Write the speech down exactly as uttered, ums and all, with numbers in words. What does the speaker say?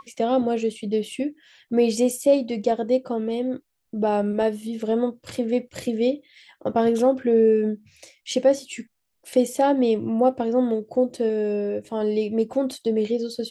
et cetera. Moi, je suis dessus, mais j'essaye de garder quand même bah, ma vie vraiment privée, privée. Euh, Par exemple, euh, je sais pas si tu fais ça, mais moi, par exemple, mon compte, euh, enfin, les, mes comptes de mes réseaux sociaux,